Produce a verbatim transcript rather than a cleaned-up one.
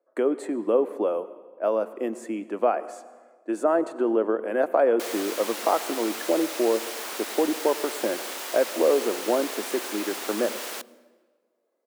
Go to Low Flow L F N C device, designed to deliver an F i O two of approximately twenty-four to forty-four percent at flows of one to six liters per minute.